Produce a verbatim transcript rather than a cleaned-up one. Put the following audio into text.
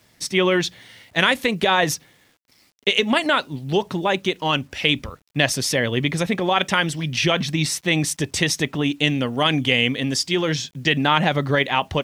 Steelers. And I think, guys, it might not look like it on paper necessarily, because I think a lot of times we judge these things statistically in the run game, and the Steelers did not have a great output